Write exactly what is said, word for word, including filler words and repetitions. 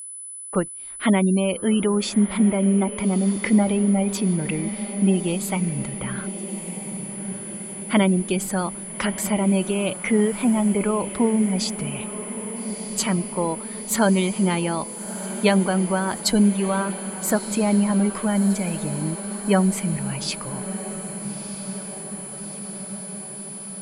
곧 하나님의 의로우신 판단이 나타나는 그날에 임할 진노를 내게 쌓는도다. 하나님께서 각 사람에게 그 행함대로 보응하시되 참고 선을 행하여 영광과 존귀와 썩지 아니함을 구하는 자에게는 영생으로 하시고